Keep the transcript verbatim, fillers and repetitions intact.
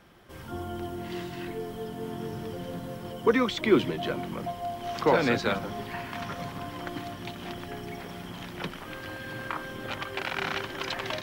Would you excuse me, gentlemen? Of course, Certainly, sir.